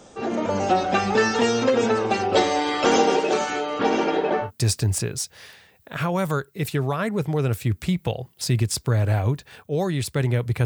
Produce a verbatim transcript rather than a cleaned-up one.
distances. However, if you ride with more than a few people, so you get spread out, or you're spreading out because